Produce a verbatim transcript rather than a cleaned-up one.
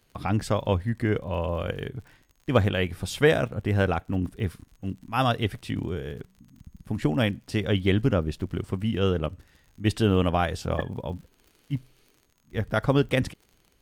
rancer og hygge, og øh, det var heller ikke for svært, og det havde lagt nogle, eff- nogle meget, meget effektive øh, funktioner ind til at hjælpe dig, hvis du blev forvirret, eller mistede noget undervejs, og, og i, ja, der er kommet et ganske